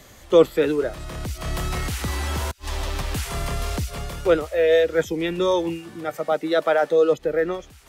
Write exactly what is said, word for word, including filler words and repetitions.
torceduras. Bueno, eh, resumiendo, un, una zapatilla para todos los terrenos,